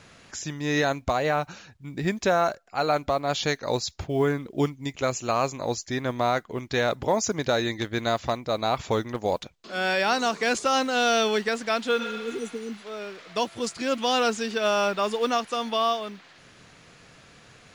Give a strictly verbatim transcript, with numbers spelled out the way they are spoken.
Maximilian Bayer hinter Alan Banaszek aus Polen und Niklas Larsen aus Dänemark, und der Bronzemedaillengewinner fand danach folgende Worte. Äh, ja, nach gestern, äh, wo ich gestern ganz schön äh, doch frustriert war, dass ich äh, da so unachtsam war und